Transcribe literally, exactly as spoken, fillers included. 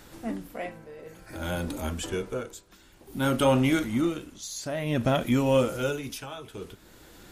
And Fran Bird. And I'm Stuart Burks. Now, Don, you, you were saying about your early childhood.